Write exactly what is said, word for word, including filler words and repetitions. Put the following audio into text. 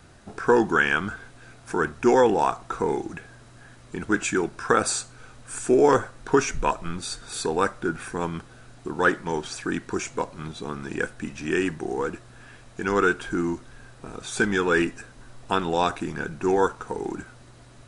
program for a door lock code in which you'll press four push buttons selected from the rightmost three push buttons on the F P G A board in order to uh, simulate unlocking a door code.